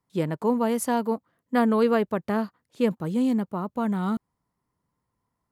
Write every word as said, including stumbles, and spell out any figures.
எனக்கும் வயசாகும், நான் நோய்வாய்ப்பட்டா என் பையன் என்ன பாப்பானா?